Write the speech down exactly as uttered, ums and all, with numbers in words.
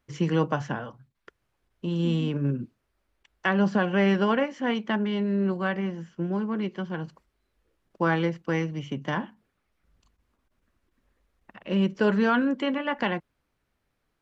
siglo pasado. Y mm, a los alrededores hay también lugares muy bonitos a los cuales puedes visitar. Eh, Torreón tiene la característica